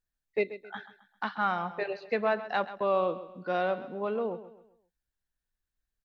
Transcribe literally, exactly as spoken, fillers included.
फिर हाँ, फिर उसके बाद आप गरम वो लो,